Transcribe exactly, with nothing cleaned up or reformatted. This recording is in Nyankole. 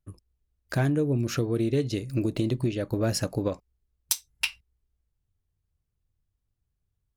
kandi obwo mushoboreire gye ngu tindikwija kubaasa kubaho.